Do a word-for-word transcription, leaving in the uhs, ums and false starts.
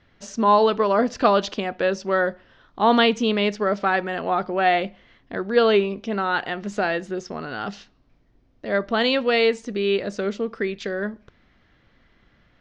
small liberal arts college campus where all my teammates were a five-minute walk away. I really cannot emphasize this one enough. There are plenty of ways to be a social creature.